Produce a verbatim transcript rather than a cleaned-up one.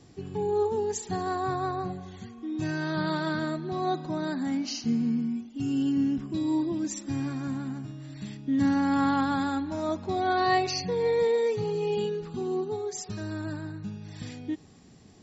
菩萨那么观世音菩萨，那么观世音菩萨。